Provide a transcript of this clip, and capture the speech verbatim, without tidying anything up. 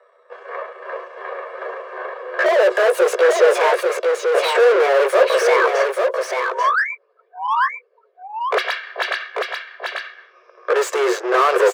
Both the species have extraordinary vocal sounds. Vocal sounds. But it's these non-vocal